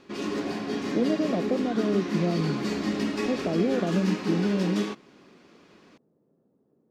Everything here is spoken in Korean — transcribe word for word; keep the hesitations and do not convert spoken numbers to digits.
오늘은 어떤 날을 기념할까요? 라는 질문이